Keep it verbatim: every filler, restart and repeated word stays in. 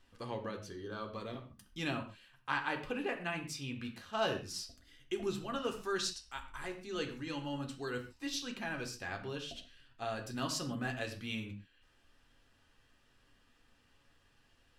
the home run to, you know, but um, you know, I, I put it at nineteen because it was one of the first, I, I feel like, real moments where it officially kind of established uh, Dinelson Lamet as being